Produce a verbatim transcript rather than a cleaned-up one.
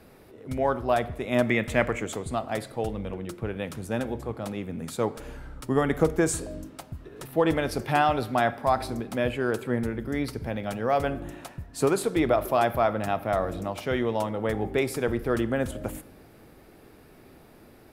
more like the ambient temperature, so it's not ice cold in the middle when you put it in, because then it will cook unevenly. So we're going to cook this forty minutes a pound is my approximate measure at three hundred degrees, depending on your oven. So this will be about five, five and a half hours, and I'll show you along the way. We'll baste it every thirty minutes with the